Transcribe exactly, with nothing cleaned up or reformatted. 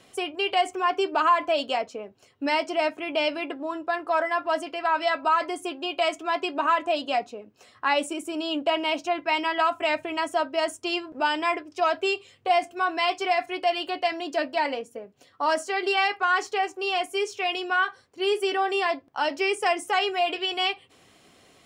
Sydney ટેસ્ટમાંથી બહાર થઈ ગયા છે। મેચ રેફરી ડેવિડ મૂન પણ કોરોના પોઝિટિવ આવ્યા બાદ સિડની ટેસ્ટમાંથી બહાર થઈ ગયા છે। આઈસીસીની ઇન્ટરનેશનલ પેનલ ઓફ રેફરીના સભ્ય સ્ટીવ બાર્નર્ડ ચોથી ટેસ્ટમાં મેચ રેફરી તરીકે તેમની જગ્યા લેશે। ઓસ્ટ્રેલિયાએ પાંચ ટેસ્ટની એસી શ્રેણીમાં થ્રી ઝીરોની અજય સરસાઈ મેળવીને